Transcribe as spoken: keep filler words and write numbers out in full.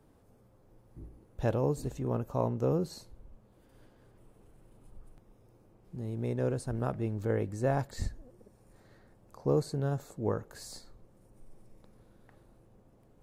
petals, if you want to call them those. Now you may notice I'm not being very exact. Close enough works.